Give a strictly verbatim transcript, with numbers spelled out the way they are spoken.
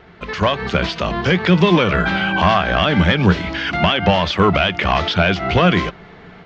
A truck that's the pick of the litter. Hi, I'm Henry. My boss Herb Adcox has plenty of